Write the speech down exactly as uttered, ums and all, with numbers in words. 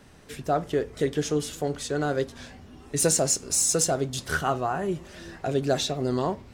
Futable, que quelque chose fonctionne avec... Et ça, ça, ça c'est avec du travail, avec de l'acharnement.